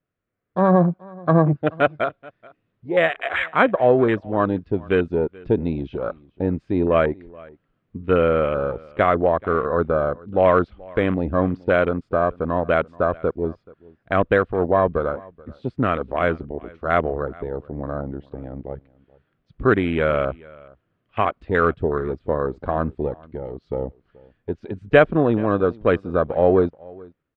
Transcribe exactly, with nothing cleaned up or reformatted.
Uh, um, yeah, I've always wanted to visit Tunisia and see like the Skywalker or the Lars family homestead and stuff and all that stuff that was out there for a while, but I, it's just not advisable to travel right there from what I understand. Like it's pretty uh hot territory as far as conflict goes. So it's it's definitely one of those places I've always